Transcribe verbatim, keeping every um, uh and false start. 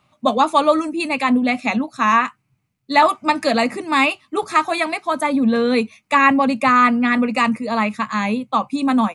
บอกว่า follow รุ่นพี่ในการดูแลแขกลูกค้าแล้วมันเกิดอะไรขึ้นไหมลูกค้าเขายังไม่พอใจอยู่เลยการบริการงานบริการคืออะไรคะไอซ์ตอบพี่มาหน่อย